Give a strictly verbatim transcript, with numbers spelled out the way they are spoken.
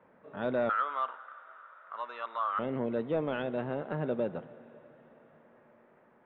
على عمر رضي الله عنه لجمع لها أهل بدر،